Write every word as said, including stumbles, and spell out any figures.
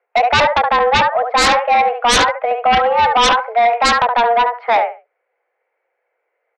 एकर पतंगक ऊंचाई के रिकॉर्ड त्रिकोणीय बॉक्स डेल्टा पतंगक छै।